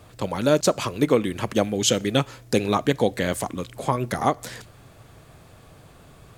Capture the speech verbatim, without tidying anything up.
同埋咧執行呢個聯合任務上面咧訂立一個嘅法律框架。